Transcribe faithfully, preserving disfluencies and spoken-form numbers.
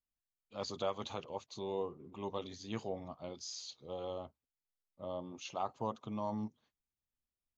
Also da wird halt oft so Globalisierung als äh, ähm, Schlagwort genommen.